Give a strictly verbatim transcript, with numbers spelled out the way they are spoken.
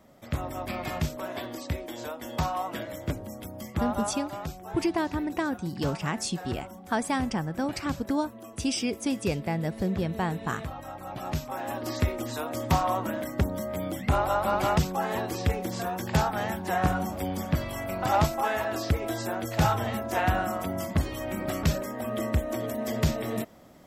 分不清，不知道它们到底有啥区别，好像长得都差不多。其实最简单的分辨办法，